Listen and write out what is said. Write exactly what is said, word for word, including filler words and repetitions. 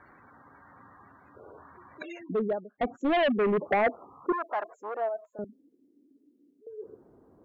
Да я бы хотела бы летать, телепортироваться.